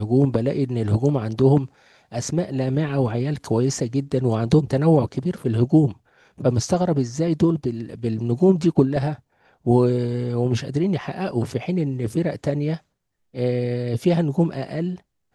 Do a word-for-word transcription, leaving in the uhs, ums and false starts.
هجوم بلاقي ان الهجوم عندهم اسماء لامعة وعيال كويسة جدا وعندهم تنوع كبير في الهجوم. فمستغرب ازاي دول بال- بالنجوم دي كلها و- ومش قادرين يحققوا، في حين ان فرق تانية آه، فيها نجوم اقل